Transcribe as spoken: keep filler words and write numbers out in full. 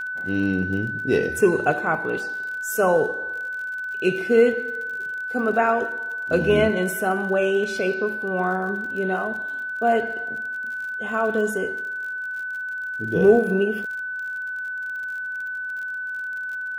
mm-hmm. yeah. to accomplish. So it could come about again mm-hmm. in some way, shape, or form, you know, but how does it yeah. move me?